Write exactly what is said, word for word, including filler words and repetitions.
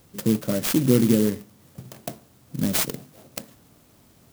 Play cards should go together nicely.